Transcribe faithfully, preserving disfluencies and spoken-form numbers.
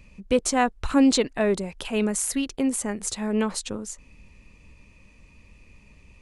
bitter, pungent odour came as sweet incense to her nostrils.